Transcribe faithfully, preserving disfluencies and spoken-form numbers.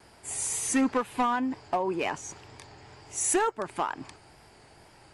Super fun. Oh yes. Super fun.